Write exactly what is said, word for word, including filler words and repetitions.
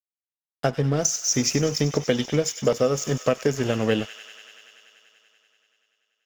Además, se hicieron cinco películas basadas en partes de la novela.